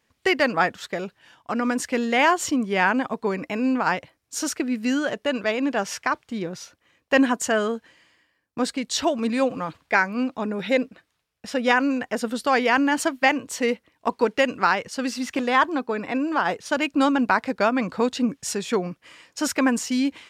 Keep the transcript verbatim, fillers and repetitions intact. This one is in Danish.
Det er den vej, du skal. Og når man skal lære sin hjerne at gå en anden vej, så skal vi vide, at den vane, der er skabt i os, den har taget måske to millioner gange at nå hen. Så hjernen, altså forstår jeg, hjernen er så vant til at gå den vej. Så hvis vi skal lære den at gå en anden vej, så er det ikke noget, man bare kan gøre med en coaching-session. Så skal man sige,